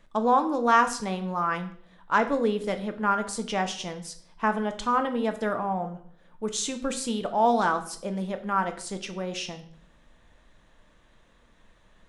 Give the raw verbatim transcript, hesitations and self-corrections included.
Along the last name line, I believe that hypnotic suggestions have an autonomy of their own, which supersede all else in the hypnotic situation.